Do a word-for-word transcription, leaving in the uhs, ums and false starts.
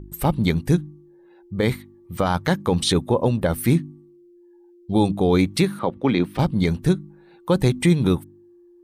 Pháp nhận thức, Beck và các cộng sự của ông đã viết, nguồn cội triết học của liệu pháp nhận thức có thể truy ngược